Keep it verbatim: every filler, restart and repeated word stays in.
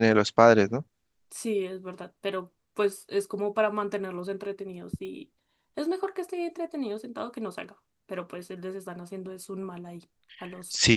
de los padres, ¿no? Sí, es verdad, pero pues es como para mantenerlos entretenidos y es mejor que esté entretenido sentado que no salga, pero pues les están haciendo es un mal ahí a los Sí,